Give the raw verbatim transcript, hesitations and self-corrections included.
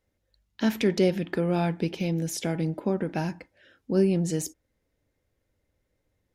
After David Garrard became the starting quarterback, Williams is